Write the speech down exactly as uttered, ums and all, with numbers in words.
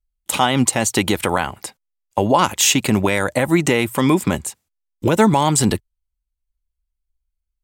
time-tested gift around. A watch she can wear every day for movement. Whether mom's into